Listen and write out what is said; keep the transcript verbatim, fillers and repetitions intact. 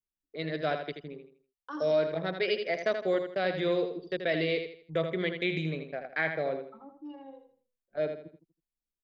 इन आज़ाद कश्मीर। और वहाँ पे एक ऐसा फोर्ट था जो उससे पहले डॉक्यूमेंटेड ही नहीं था एट ऑल।